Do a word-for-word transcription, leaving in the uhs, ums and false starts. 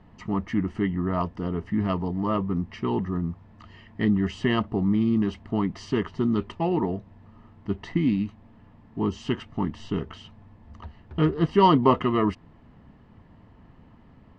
I want you to figure out that if you have eleven children and your sample mean is zero point six, then the total, the T, was six point six. It's the only book I've ever